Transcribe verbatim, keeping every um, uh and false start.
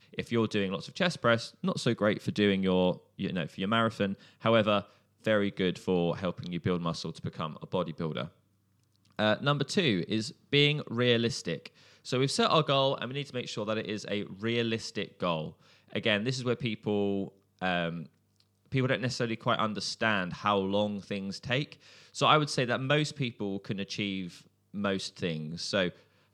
If you're doing lots of chest press, not so great for doing your, you know, for your marathon. However, very good for helping you build muscle to become a bodybuilder. Uh, number two is being realistic. So we've set our goal and we need to make sure that it is a realistic goal. Again, this is where people um, people don't necessarily quite understand how long things take. So I would say that most people can achieve most things. So